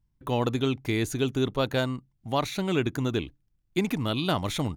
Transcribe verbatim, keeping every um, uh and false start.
കോടതികൾ കേസുകൾ തീർപ്പാക്കാൻ വർഷങ്ങൾ എടുക്കുന്നതിൽ എനിക്ക് നല്ല അമർഷമുണ്ട്.